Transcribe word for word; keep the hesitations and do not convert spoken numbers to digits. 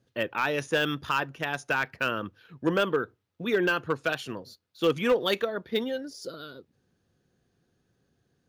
at I S M podcast dot com. Remember, we are not professionals, so if you don't like our opinions, uh,